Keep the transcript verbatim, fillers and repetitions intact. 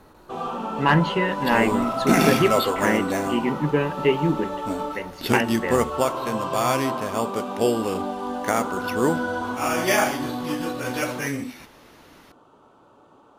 Manche neigen zur Überheblichkeit gegenüber der Jugend, wenn sie so alt you werden. Put a flux in the body to help it pull the copper through? Uh, yeah, you just, you're just adjusting